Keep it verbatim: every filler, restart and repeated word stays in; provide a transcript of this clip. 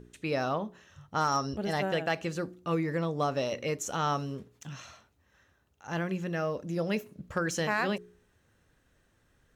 H B O. Um, and I that? feel like that gives her, oh, you're going to love it. It's, um, I don't even know. The only person Hacks? really.